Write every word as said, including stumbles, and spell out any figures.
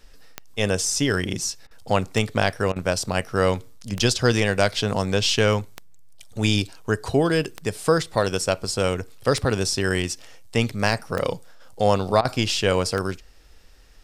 in a series on Think Macro, Invest Micro. You just heard the introduction on this show. We recorded the first part of this episode, first part of this series, Think Macro, on Rocky's show. It's our